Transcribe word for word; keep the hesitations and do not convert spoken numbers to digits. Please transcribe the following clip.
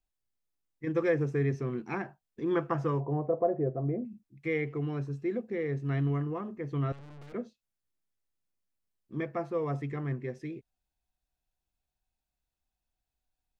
Siento que esas series son... Ah, y me pasó con otra parecida también, que como de ese estilo, que es nueve uno uno, que es una de números. Me pasó básicamente así.